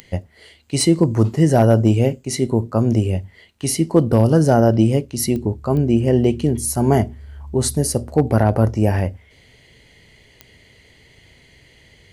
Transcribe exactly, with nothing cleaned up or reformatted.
है, किसी को बुद्धि ज़्यादा दी है, किसी को कम दी है, किसी को दौलत ज़्यादा दी है, किसी को कम दी है, लेकिन समय उसने सबको बराबर दिया है।